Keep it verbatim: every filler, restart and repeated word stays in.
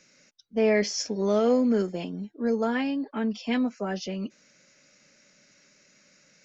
They are slow-moving, relying on camouflaging